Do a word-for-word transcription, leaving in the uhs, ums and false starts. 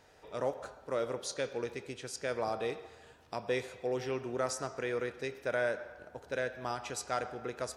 rok pro evropské politiky české vlády, abych položil důraz na priority, které, o které má Česká republika